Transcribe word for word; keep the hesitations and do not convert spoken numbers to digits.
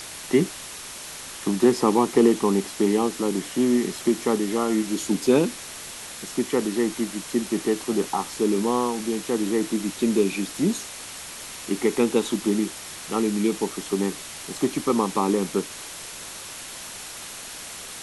Je voudrais savoir quelle est ton expérience là-dessus. Est-ce que tu as déjà eu du soutien? Est-ce que tu as déjà été victime peut-être de harcèlement ou bien tu as déjà été victime d'injustice et quelqu'un t'a soutenu dans le milieu professionnel? Est-ce que tu peux m'en parler un peu?